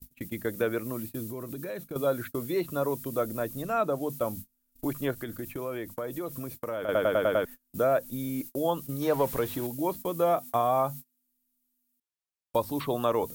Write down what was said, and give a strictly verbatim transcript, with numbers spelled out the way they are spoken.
Чеки, когда вернулись из города Гай, сказали, что весь народ туда гнать не надо, вот там пусть несколько человек пойдет, мы справимся. Да, и он не вопросил Господа, а послушал народ.